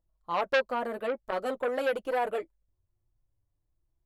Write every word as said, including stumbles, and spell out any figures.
ஆட்டோக்காரர்கள் பகல் கொள்ளையடிக்கிறார்கள்.